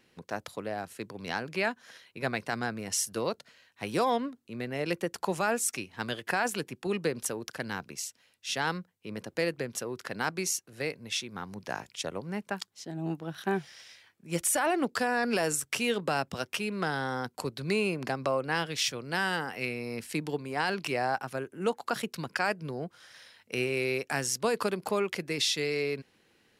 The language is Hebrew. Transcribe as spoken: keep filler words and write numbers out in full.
עמותת חולי הפיברומיאלגיה, היא גם הייתה מהמייסדות. היום היא מנהלת את קובלסקי, המרכז לטיפול באמצעות קנאביס. שם היא מטפלת באמצעות קנאביס ונשימה מודעת. שלום נטע. שלום וברכה. יצא לנו כאן להזכיר בפרקים הקודמים, גם בעונה הראשונה, פיברומיאלגיה, אבל לא כל כך התמקדנו, אז בואי קודם כל כדי